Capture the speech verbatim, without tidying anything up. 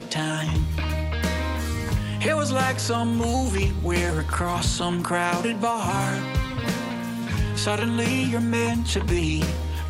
time. It was like some movie we're across some crowded bar. Suddenly you're meant to be